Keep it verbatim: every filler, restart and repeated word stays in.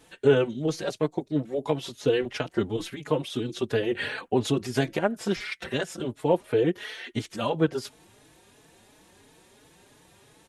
äh, musst erstmal gucken, wo kommst du zu dem Shuttlebus, wie kommst du ins Hotel und so dieser ganze Stress im Vorfeld. Ich glaube, das